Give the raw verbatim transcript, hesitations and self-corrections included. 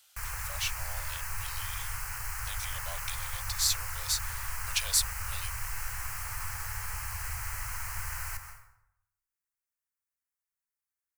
professional and really thinking about getting into service, which has some really